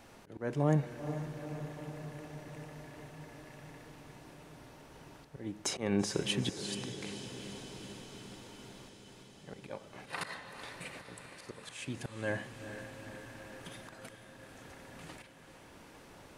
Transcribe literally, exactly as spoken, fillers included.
A red line. Already tinned, so it should just stick. There we go. Little sheath on there.